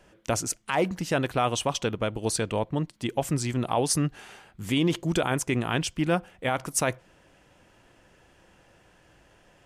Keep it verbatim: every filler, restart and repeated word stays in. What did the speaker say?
Das ist eigentlich ja eine klare Schwachstelle bei Borussia Dortmund. Die offensiven Außen, wenig gute eins gegen eins Spieler. Er hat gezeigt,